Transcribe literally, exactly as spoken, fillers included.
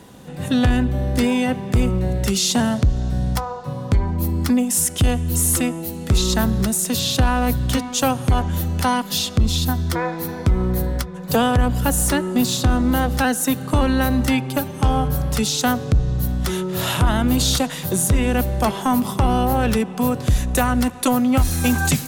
لندی بیتیشم نیست کسی پیشم، مثل شبکه چهار پخش میشم. دارم خسته میشم عوضی کلن دیگه آتیشم. همیشه زیر پاهم خالی بود، دم دنیا این